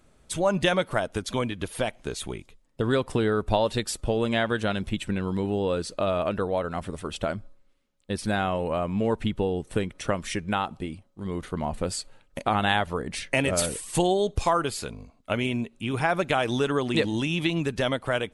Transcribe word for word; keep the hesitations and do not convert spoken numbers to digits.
It's one Democrat that's going to defect this week. The Real Clear Politics polling average on impeachment and removal is uh, underwater now for the first time. It's now uh, more people think Trump should not be removed from office on average. And it's uh, full partisan. I mean, you have a guy literally yep. leaving the Democratic